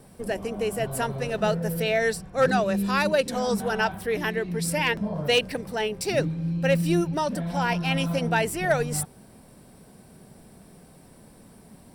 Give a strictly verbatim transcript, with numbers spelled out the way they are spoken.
I think they said something about the fares, or no, if highway tolls went up three hundred percent, they'd complain too. But if you multiply anything by zero, you